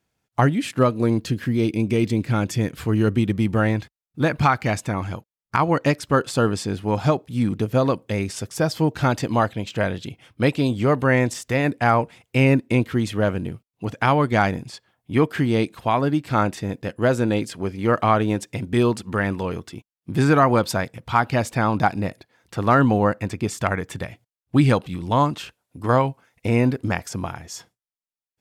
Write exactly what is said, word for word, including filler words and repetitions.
Are you struggling to create engaging content for your B two B brand? Let Podcast Town help. Our expert services will help you develop a successful content marketing strategy, making your brand stand out and increase revenue. With our guidance, you'll create quality content that resonates with your audience and builds brand loyalty. Visit our website at podcast town dot net to learn more and to get started today. We help you launch, grow, and maximize.